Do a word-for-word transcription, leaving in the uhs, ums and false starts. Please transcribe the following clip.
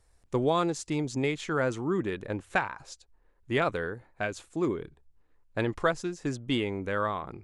The one esteems nature as rooted and fast, the other as fluid, and impresses his being thereon.